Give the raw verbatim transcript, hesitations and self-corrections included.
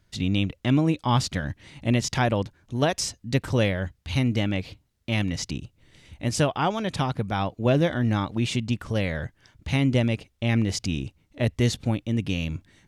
named Emily Oster, and it's titled, Let's Declare Pandemic Amnesty. And so I want to talk about whether or not we should declare pandemic amnesty at this point in the game